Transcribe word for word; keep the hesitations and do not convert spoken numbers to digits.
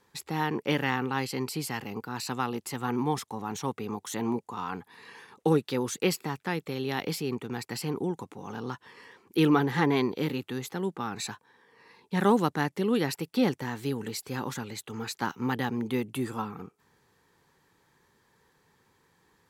Stään eräänlaisen sisärenkaassa vallitsevan Moskovan sopimuksen mukaan oikeus estää taiteilijaa esiintymästä sen ulkopuolella ilman hänen erityistä lupaansa, ja rouva päätti lujasti kieltää viulistia osallistumasta Madame de Durand.